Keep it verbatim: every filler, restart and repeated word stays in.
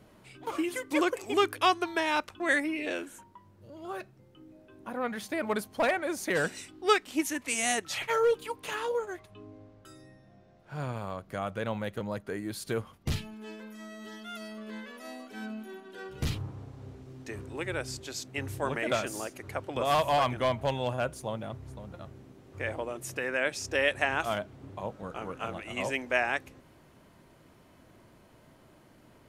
He's look look on the map where he is. What? I don't understand what his plan is here. Look, he's at the edge. Harold, you coward! Oh God, they don't make him like they used to. Dude, look at us, just in formation, like a couple of. Oh, oh I'm going, pulling a little head, slowing down, slowing down. Okay, hold on, stay there, stay at half. All right. Oh, we're. I'm, we're I'm easing oh. back.